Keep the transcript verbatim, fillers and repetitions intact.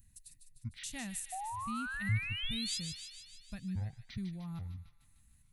Chest deep and capacious, but not too wide.